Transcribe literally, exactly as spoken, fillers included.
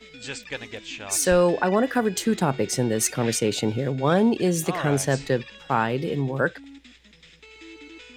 just gonna get shot. So I want to cover two topics in this conversation here. One is the All concept right. of pride in work.